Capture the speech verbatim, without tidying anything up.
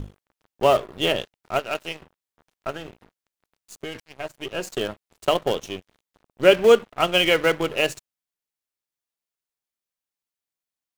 Well, yeah, I, I think, I think Spirit Tree has to be S tier. Teleports you. Redwood, I'm gonna go Redwood S tier.